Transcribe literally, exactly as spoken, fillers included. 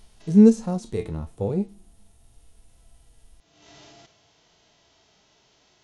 Isn't this house big enough for you?